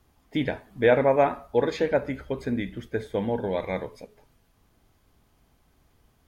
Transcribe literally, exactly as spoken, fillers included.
Tira, beharbada horrexegatik jotzen dituzte zomorro arrarotzat.